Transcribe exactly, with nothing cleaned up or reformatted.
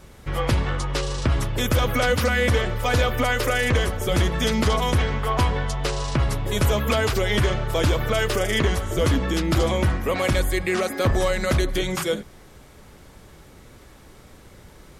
It's a fly Friday, Firefly Friday, so the thing go. It's a fly Friday, Firefly Friday, so the thing go. From when you see the Rasta boy, know the thing say.